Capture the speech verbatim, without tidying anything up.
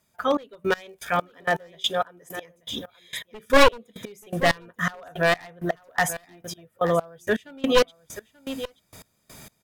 colleague of mine from another national embassy entity. Before introducing them, however, I would like to ask you to follow our social media